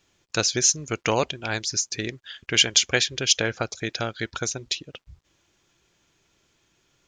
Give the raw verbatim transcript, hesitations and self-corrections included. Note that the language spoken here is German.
Das Wissen wird dort in einem System durch entsprechende Stellvertreter repräsentiert.